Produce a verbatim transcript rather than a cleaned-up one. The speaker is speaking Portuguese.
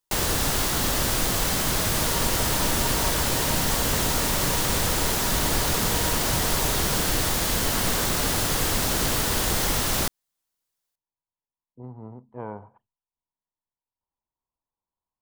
Uhum, é.